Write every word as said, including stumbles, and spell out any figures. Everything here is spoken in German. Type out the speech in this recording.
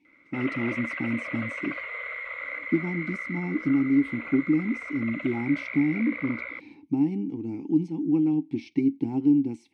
zweitausendzweiundzwanzig. Wir waren diesmal in der Nähe von Koblenz in Lahnstein und mein oder unser Urlaub besteht darin, dass